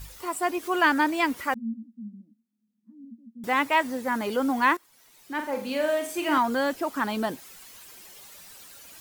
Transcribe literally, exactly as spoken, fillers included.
थासारिखौ लानानै आं दा गाज्रि जानायल' नङा, नाथाय बियो सिगाङावनो खेवखानायमोन।